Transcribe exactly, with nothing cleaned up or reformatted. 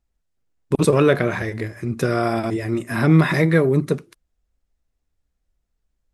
بص اقول لك على حاجه. انت يعني اهم حاجه وانت